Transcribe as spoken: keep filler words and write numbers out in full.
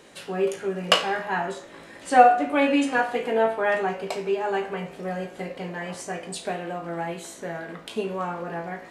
way through the entire house. So the gravy is not thick enough where I'd like it to be. I like mine really thick and nice so I can spread it over rice, um, quinoa or whatever.